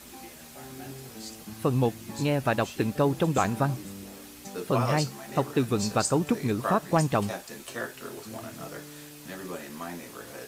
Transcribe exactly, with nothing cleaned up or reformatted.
Phần một. Nghe và đọc từng câu trong đoạn văn. Phần hai. Học từ vựng và cấu trúc ngữ pháp quan trọng.